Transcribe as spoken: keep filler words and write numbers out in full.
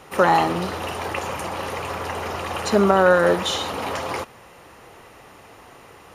friend to merge